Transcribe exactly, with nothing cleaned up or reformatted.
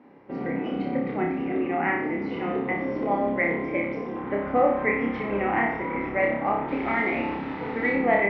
For each of the twenty amino acids shown as small red tips. The code for each amino acid is read off the R N A, three letters